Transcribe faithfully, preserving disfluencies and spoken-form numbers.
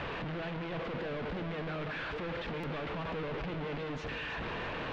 rang me up with their opinion or spoke to me about what their opinion is.